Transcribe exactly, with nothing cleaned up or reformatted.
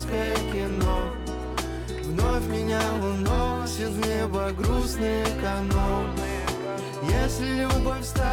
кино. Вновь меня уносит в небо грустный канон. Если любовь